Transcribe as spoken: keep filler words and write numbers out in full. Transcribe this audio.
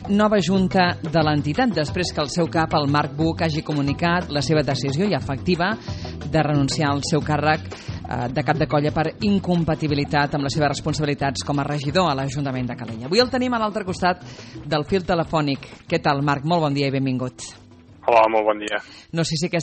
Nova junta de l'entitat, després que el seu cap, el Marc Buch, hagi comunicat la seva decisió ja efectiva de renunciar al seu càrrec de cap de colla per incompatibilitat amb les seves responsabilitats com a regidor a l'Ajuntament de Calella. Avui el tenim a l'altre costat del fil telefònic. Què tal, Marc? Molt bon dia i benvingut. Hola, molt bon dia. No sé si aquesta